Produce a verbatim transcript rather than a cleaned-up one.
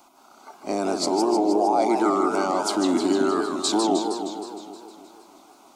And it's a little wider now through here. It's a little